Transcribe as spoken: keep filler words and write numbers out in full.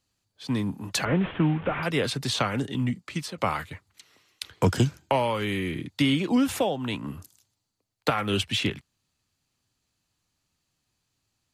sådan en, en tegnestue, der har de altså designet en ny pizzabakke. Okay. Og øh, det er ikke udformningen, der er noget specielt.